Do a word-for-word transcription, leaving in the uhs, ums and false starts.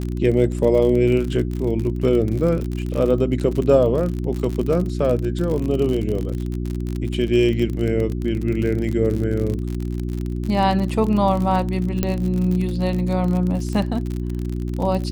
yemek falan verilecek olduklarında işte arada bir kapı daha var. O kapıdan sadece onları veriyorlar. İçeriye girme yok, birbirlerini görme yok. Yani çok normal birbirlerinin yüzlerini görmemesi. O açıdan